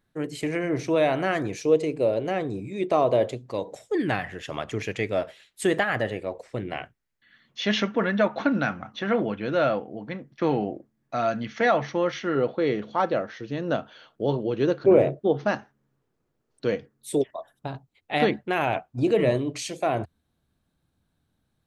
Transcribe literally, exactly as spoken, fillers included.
就是其实是说呀，那你说这个，那你遇到的这个困难是什么？就是这个最大的这个困难。其实不能叫困难嘛，其实我觉得我跟就呃，你非要说是会花点儿时间的，我我觉得可能是对，做饭，对做饭。对，哎，那一个嗯。人吃饭